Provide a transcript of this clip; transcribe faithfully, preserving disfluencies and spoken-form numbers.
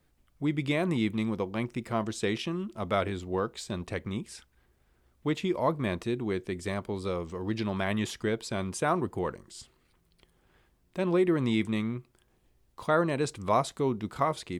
We began the evening with a lengthy conversation about his works and techniques, which he augmented with examples of original manuscripts and sound recordings. Then later in the evening, clarinetist Vasco Dukovsky